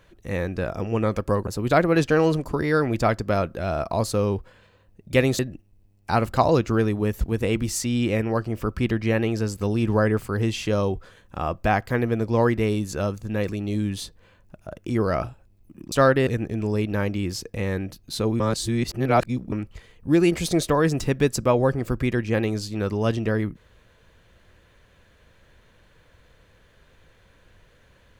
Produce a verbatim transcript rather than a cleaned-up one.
and uh, on one other program. So we talked about his journalism career, and we talked about uh, also getting out of college really with, with A B C and working for Peter Jennings as the lead writer for his show uh, back kind of in the glory days of the nightly news uh, era. Started in, in the late nineties, and so we um, really interesting stories and tidbits about working for Peter Jennings, you know, the legendary